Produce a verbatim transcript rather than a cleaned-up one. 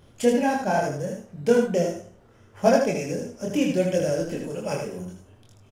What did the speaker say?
ಚಂದ್ರಾಕಾರದ ದೊಡ್ಡ ಹೊರತೆಗೆದು ಅತಿ ದೊಡ್ಡದಾದ ತ್ರಿಕೋನವಾಗಿರುವುದು.